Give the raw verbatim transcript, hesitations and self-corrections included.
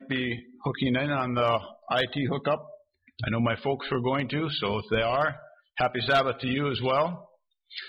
be hooking in on the I T hookup. I know my folks were going to, so if they are, happy Sabbath to you as well.